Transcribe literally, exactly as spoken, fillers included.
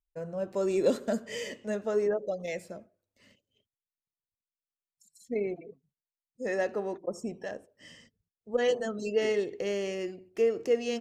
Yo no he podido, no he podido con eso. Sí, me da como cositas. Bueno, Miguel, eh, qué, qué bien